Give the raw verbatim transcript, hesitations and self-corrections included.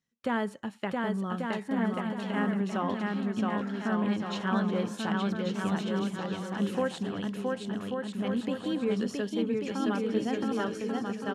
does affect does them long affect them and can result can result in permanent challenges challenges challenges. Unfortunately, unfortunately, many behaviors associated with trauma present themselves